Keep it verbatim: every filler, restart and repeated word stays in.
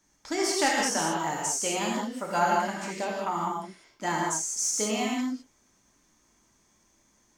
Please check us out at stand for god and country dot com. That's stand